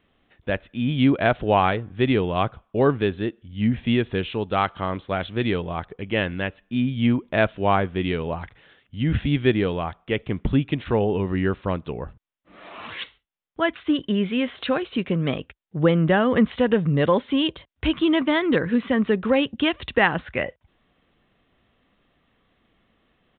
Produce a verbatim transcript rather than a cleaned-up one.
That's E U F Y Video Lock, or visit eufyofficial.com slash Video Lock. Again, that's E U F Y Video Lock. Eufy Video Lock. Get complete control over your front door. What's the easiest choice you can make? Window instead of middle seat? Picking a vendor who sends a great gift basket?